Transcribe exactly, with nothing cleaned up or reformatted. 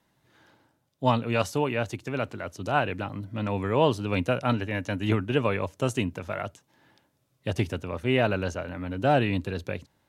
Och, och jag, såg, jag tyckte väl att det lät så där ibland. Men overall så det var inte anledningen att jag inte gjorde det var ju oftast inte för att jag tyckte att det var fel eller så här, nej men det där är ju inte respekt.